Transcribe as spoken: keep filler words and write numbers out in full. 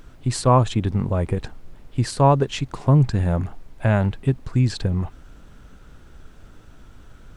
He saw she didn't like it. He saw that she clung to him, and it pleased him.